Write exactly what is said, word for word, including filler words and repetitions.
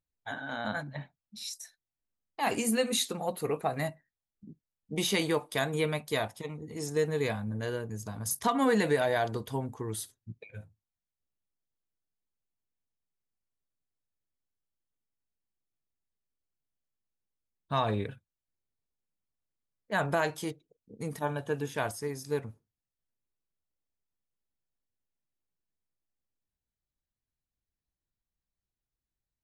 Yani işte. Ya izlemiştim oturup hani bir şey yokken yemek yerken izlenir yani neden izlenmez. Tam öyle bir ayarda Tom Cruise. Hayır. Yani belki internete düşerse izlerim.